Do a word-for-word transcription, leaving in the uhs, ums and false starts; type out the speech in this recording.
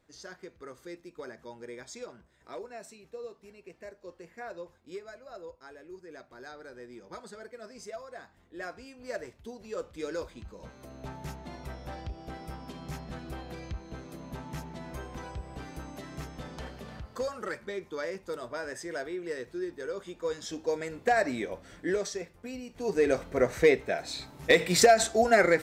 mensaje profético a la congregación. Aún así, todo tiene que estar cotejado y evaluado a la luz de la palabra de Dios. Vamos a ver qué nos dice ahora la Biblia de Estudio Teológico. Con respecto a esto nos va a decir la Biblia de Estudio Teológico en su comentario: los espíritus de los profetas. Es quizás una reflexión